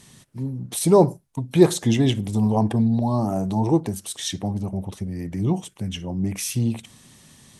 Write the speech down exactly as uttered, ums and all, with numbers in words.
Sinon, au pire, ce que je vais, je vais dans un endroit un peu moins euh, dangereux, peut-être parce que j'ai pas envie de rencontrer des, des ours. Peut-être je vais au Mexique,